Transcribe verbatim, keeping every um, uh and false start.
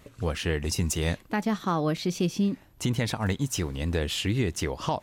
我是刘信杰。大家好，我是谢欣。今天是二零一九年的十月九号，